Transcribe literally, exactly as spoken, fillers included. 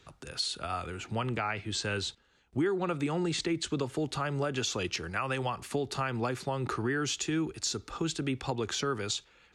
about this. Uh, there's one guy who says, we're one of the only states with a full-time legislature. Now they want full-time lifelong careers too. It's supposed to be public service.